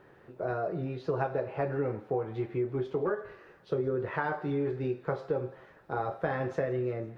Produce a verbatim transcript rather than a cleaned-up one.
uh, you still have that headroom for the G P U boost to work. So you would have to use the custom uh, fan setting and